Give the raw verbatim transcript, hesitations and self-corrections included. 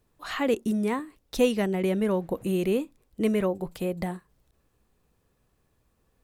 harĩ inya kĩa igana rĩa mĩrongo ĩrĩ nĩ mĩrongo kenda.